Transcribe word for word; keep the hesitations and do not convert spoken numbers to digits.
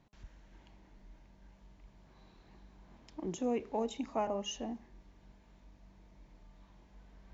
джой очень хорошее